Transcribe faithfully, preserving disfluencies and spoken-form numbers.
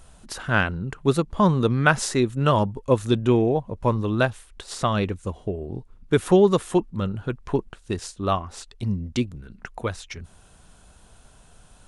Its hand was upon the massive knob of the door upon the left side of the hall before the footman had put this last indignant question.